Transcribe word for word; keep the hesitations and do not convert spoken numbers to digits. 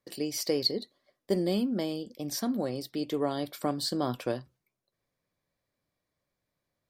stated, the name may in some ways be derived from Sumatra.